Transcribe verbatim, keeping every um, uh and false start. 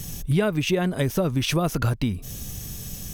या विषयांऐसा विश्वासघाती।